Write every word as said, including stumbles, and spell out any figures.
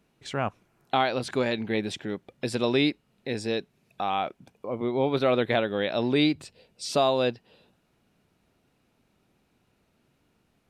Next round. All right, let's go ahead and grade this group. Is it elite? Is it uh, what was our other category? Elite, solid.